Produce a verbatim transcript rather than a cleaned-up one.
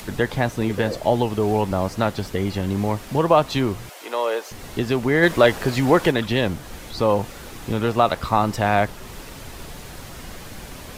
They're canceling events all over the world now. It's not just Asia anymore. What about you? You know, is is it weird? Like, because you work in a gym, so you know there's a lot of contact.